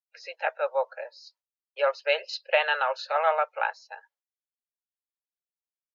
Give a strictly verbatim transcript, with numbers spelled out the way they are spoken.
i tapaboques, i els vells prenen el sol a la plaça.